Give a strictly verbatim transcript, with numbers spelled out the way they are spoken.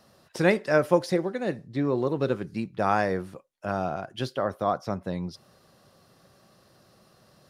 Tonight, uh, folks, hey, we're going to do a little bit of a deep dive, uh, just our thoughts on things